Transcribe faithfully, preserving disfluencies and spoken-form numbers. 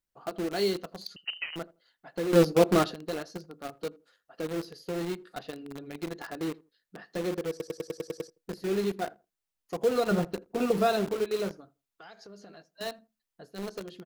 خاطر لاي تخصص محتاجين ظباطنا عشان ده الاساس بتاع الطب، محتاج ادرس هيستولوجي عشان لما يجي لي تحاليل، محتاج ادرس فيسيولوجي، ف... فكله انا محتاج كله فعلا كله ليه لازمه. بعكس مثلا اسنان اسنان مثلا مش